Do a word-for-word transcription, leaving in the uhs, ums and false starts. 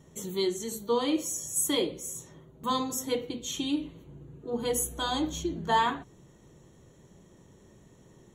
vezes dois, seis. Vamos repetir o restante da